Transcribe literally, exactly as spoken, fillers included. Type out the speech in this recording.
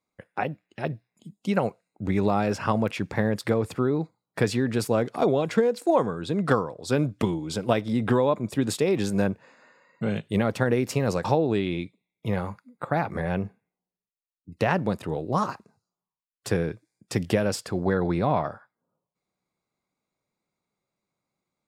I, I, you don't realize how much your parents go through because you're just like, I want Transformers and girls and booze. And like you grow up and through the stages. And then, right. you know, I turned eighteen. I was like, holy, you know, crap, man. Dad went through a lot to to get us to where we are.